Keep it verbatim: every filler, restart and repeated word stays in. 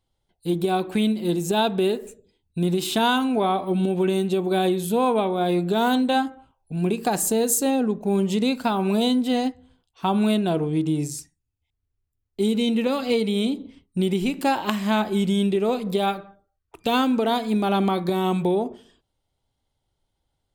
erya Queen Elizabeth nirishangwa omu burengye bwa izooba bwa Uganda omuri Kasese, Rukungiri, Kamwenje hamwe na Rubirizi. Eirindiro eri nirihika aha eirindiro rya kutambura imaramagambo